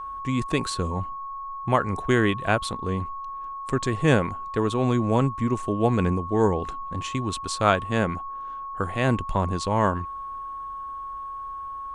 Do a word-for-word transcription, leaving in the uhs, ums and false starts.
"Do you think so?" Martin queried absently, for to him there was only one beautiful woman in the world, and she was beside him, her hand upon his arm.